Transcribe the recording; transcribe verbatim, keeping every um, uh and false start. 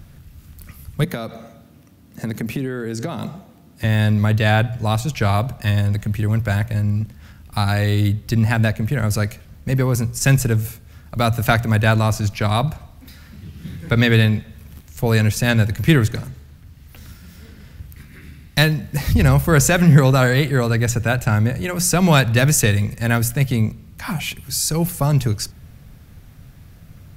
Wake up, and the computer is gone. And my dad lost his job, and the computer went back, and I didn't have that computer. I was like, maybe I wasn't sensitive about the fact that my dad lost his job, but maybe I didn't fully understand that the computer was gone. And, you know, for a seven-year-old or eight-year-old, I guess at that time, you know, it was somewhat devastating. And I was thinking, gosh, it was so fun to explore.